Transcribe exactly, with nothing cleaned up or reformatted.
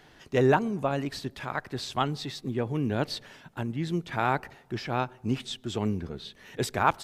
Der langweiligste Tag des zwanzigsten Jahrhunderts. An diesem Tag geschah nichts Besonderes. Es gab